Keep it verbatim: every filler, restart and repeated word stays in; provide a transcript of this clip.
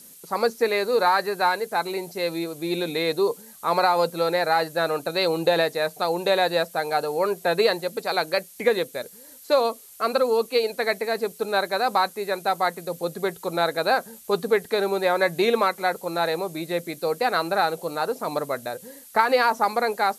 సమస్య లేదు, రాజధాని తరలించే వీలు లేదు, అమరావతిలోనే రాజధాని ఉంటుంది, ఉండేలా చేస్తాం, ఉండేలా చేస్తాం కాదు ఉంటుంది అని చెప్పి చాలా గట్టిగా చెప్పారు. సో అందరూ ఓకే, ఇంత గట్టిగా చెప్తున్నారు కదా, భారతీయ జనతా పార్టీతో పొత్తు పెట్టుకున్నారు కదా, పొత్తు పెట్టుకునే ముందు ఏమైనా డీల్ మాట్లాడుకున్నారేమో బీజేపీ తోటి అని అందరూ అనుకున్నారు, సంబరపడ్డారు. కానీ ఆ సంబరం కాస్త